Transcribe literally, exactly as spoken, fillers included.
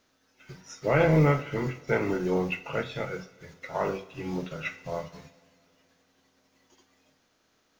Für zweihundertfünfzehn Millionen Sprecher ist Bengalisch die Muttersprache.